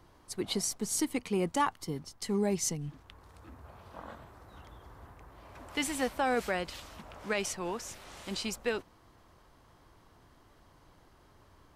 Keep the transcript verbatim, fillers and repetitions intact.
which is specifically adapted to racing. This is a thoroughbred racehorse, and she's built